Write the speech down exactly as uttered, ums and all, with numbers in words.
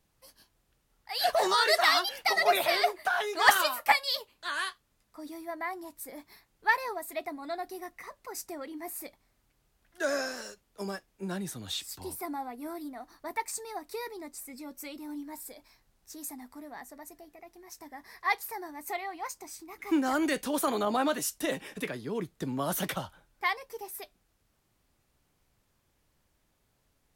おまわりさん、ここに変態が。お静かに。あ、今宵は満月、我を忘れたもののけが闊歩しております。えー、お前何その尻尾。四季様は妖理の、私めは九尾の血筋を継いでおります。小さな頃は遊ばせていただきましたが、秋様はそれをよしとしなかった。なんで父さんの名前まで知って。てか妖理ってまさか。タヌキです。